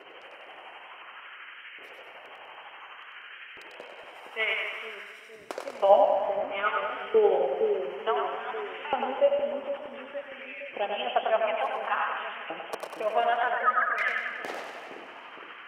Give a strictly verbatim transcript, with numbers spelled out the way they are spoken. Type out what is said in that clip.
Que bom, não, não teve muito, para mim essa prova é tão caro, eu vou anotar.